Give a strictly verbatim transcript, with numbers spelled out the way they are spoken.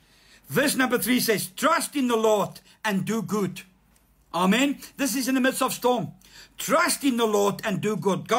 Verse number three says, trust in the Lord and do good. Amen. This is in the midst of storm. Trust in the Lord and do good. God